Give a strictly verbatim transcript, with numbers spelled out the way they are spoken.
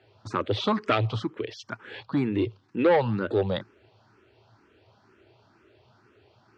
basato soltanto su questa, quindi non come